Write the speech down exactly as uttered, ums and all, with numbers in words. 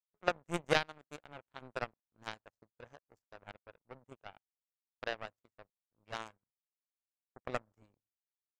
उपलब्धि ज्ञानमिति अनर्थांतरम न्याय का सूत्र है, उसके आधार पर बुद्धि का त्रैवाची का ज्ञान, उपलब्धि,